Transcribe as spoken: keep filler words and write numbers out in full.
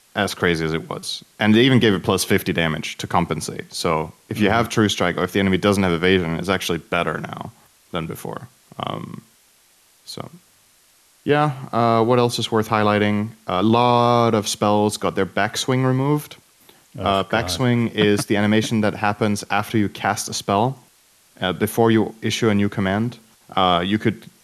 as crazy as it was. And they even gave it plus fifty damage to compensate. So if you mm-hmm. have True Strike, or if the enemy doesn't have evasion, it's actually better now than before. Um, so, yeah. Uh, what else is worth highlighting? A lot of spells got their backswing removed. Oh, uh, backswing is the animation that happens after you cast a spell. Uh, before you issue a new command, uh, you could